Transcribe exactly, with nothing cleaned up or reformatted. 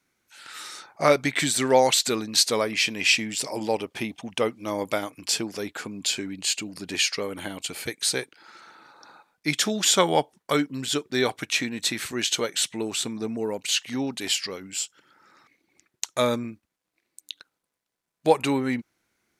Uh, because there are still installation issues that a lot of people don't know about until they come to install the distro and how to fix it. It also op opens up the opportunity for us to explore some of the more obscure distros. Um, what do we mean?